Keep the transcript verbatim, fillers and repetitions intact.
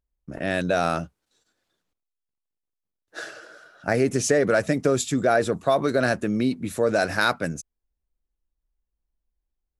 And uh, I hate to say it, but I think those two guys are probably going to have to meet before that happens.